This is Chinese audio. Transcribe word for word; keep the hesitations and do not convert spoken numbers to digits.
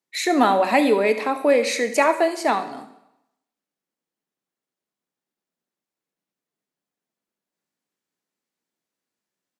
是吗？我还以为它会是加分项呢。